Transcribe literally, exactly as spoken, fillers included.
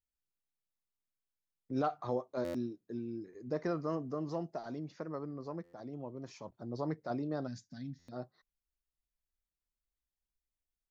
لا هو ال... ال... ده كده ده, ده نظام تعليمي. فرق ما بين نظام التعليم وما بين الشرع. النظام التعليمي انا استعين في